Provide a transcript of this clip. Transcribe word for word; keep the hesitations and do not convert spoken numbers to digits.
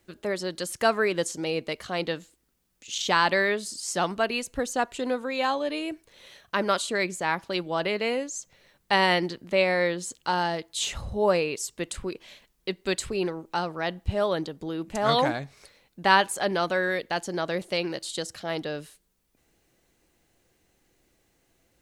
there's a discovery that's made that kind of shatters somebody's perception of reality. I'm not sure exactly what it is. And there's a choice between between a red pill and a blue pill. Okay. That's another that's another thing that's just kind of